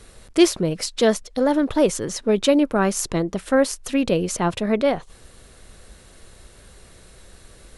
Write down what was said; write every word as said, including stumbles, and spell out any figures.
This makes just eleven places where Jenny Brice spent the first three days after her death.